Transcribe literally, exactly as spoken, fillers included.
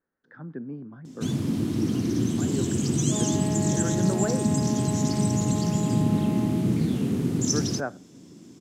Come to me, my burden. My yoke is in the way. Verse seven.